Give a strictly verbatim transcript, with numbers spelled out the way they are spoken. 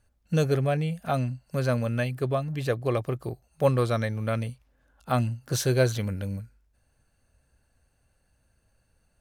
नोगोरमानि आं मोजां मोन्नाय गोबां बिजाब गलाफोरखौ बन्द जानाय नुनानै आं गोसो गाज्रि मोनदोंमोन।